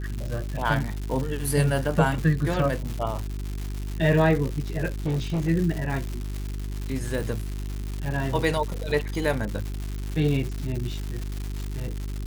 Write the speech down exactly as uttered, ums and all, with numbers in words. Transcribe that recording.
Zaten yani onun üzerine de ben duygusal. Görmedim daha. Arrival. Hiç er Genç'i izledin mi? Arrival. İzledim. Arrival. O beni o kadar etkilemedi. Beni etkilemişti. İşte